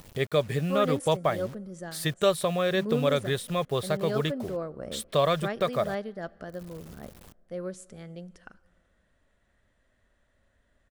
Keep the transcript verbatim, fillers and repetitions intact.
ଏକ ଭିନ୍ନ ରୂପ ପାଇଁ, ଶୀତ ସମୟରେ ତୁମର ଗ୍ରୀଷ୍ମ ପୋଷାକଗୁଡ଼ିକୁ ସ୍ତରଯୁକ୍ତ କର।